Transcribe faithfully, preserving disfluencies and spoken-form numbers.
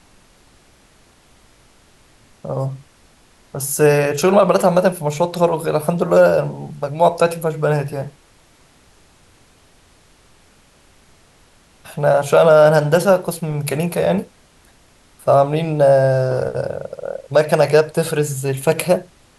اه. بس آه، الشغل مع البنات عامة في مشروع التخرج الحمد لله المجموعة بتاعتي مفيهاش بنات يعني. احنا عشان انا أنا هندسة قسم ميكانيكا يعني، فعاملين آه، مكنة كده بتفرز الفاكهة.